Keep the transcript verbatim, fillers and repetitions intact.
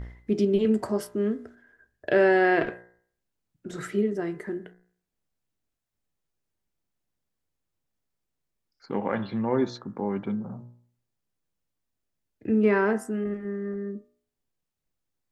wie die Nebenkosten äh, so viel sein können. Ist auch eigentlich ein neues Gebäude, ne? Ja, ist ein